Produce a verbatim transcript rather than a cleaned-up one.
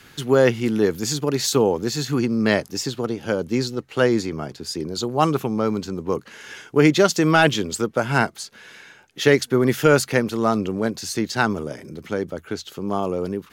This is where he lived. This is what he saw. This is who he met. This is what he heard. These are the plays he might have seen. There's a wonderful moment in the book where he just imagines that perhaps Shakespeare, when he first came to London, went to see Tamerlane, the play by Christopher Marlowe, and he